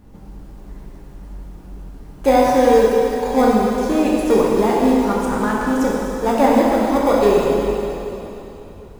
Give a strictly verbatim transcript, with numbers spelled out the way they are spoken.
แกคือคนที่สวยและมีความสามารถที่สุดและแกไม่ควรโทษตัวเอง